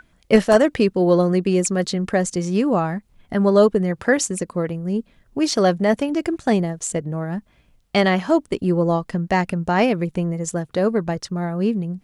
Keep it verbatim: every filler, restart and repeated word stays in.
If other people will only be as much impressed as you are, and will open their purses accordingly, we shall have nothing to complain of," said Nora, "and I hope that you will all come back and buy everything that is left over by tomorrow evening."